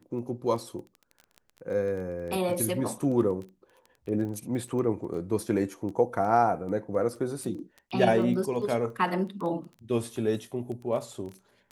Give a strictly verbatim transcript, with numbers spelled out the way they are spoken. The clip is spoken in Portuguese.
com cupuaçu. É, É, deve porque eles ser bom. misturam. Eles misturam co- doce de leite com cocada, né? Com várias coisas assim. E É, o aí doce de leite colocaram cocada é muito bom. doce de leite com cupuaçu.